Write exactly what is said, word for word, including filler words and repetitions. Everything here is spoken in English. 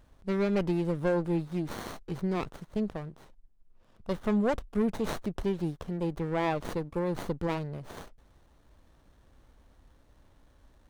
The remedy the vulgar use is not to think on't. But from what brutish stupidity can they derive so gross a blindness?